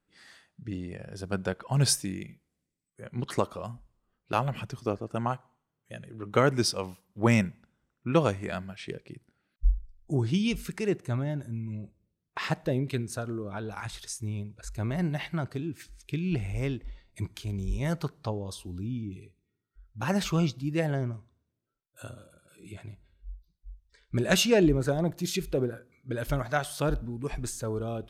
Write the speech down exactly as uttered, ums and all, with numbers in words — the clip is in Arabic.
إذا بدك honesty مطلقة العالم حتاخدها تعطي معك يعني regardless of وين. اللغة هي أهم شيء أكيد. وهي فكرة كمان إنه حتى يمكن صار له على عشر سنين بس كمان نحن كل كل هالإمكانيات التواصلية بعدها شوي جديدة علينا. آه يعني من الأشياء اللي مثلا أنا كتير شفتها بال ألفين وإحدى عشر وصارت بوضوح بالثورات